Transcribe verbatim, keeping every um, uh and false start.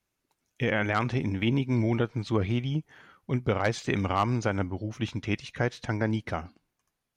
Er erlernte in wenigen Monaten Suaheli und bereiste im Rahmen seiner beruflichen Tätigkeit Tanganyika.